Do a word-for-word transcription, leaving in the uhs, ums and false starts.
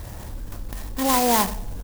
อะไรอ่ะ